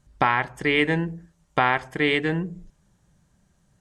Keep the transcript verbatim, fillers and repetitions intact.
paardrijden, paardrijden